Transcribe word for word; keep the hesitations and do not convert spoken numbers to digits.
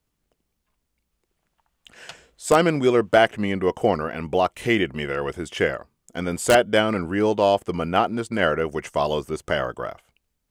Simon Wheeler backed me into a corner and blockaded me there with his chair, and then sat down and reeled off the monotonous narrative which follows this paragraph.